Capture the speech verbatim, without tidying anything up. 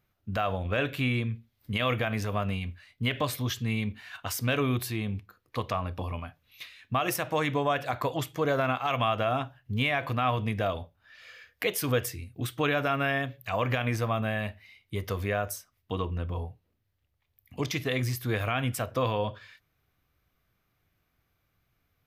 Davom veľkým, neorganizovaným, neposlušným a smerujúcim k totálnej pohrome. Mali sa pohybovať ako usporiadaná armáda, nie ako náhodný dav. Keď sú veci usporiadané a organizované, je to viac podobné Bohu. Určite existuje hranica toho,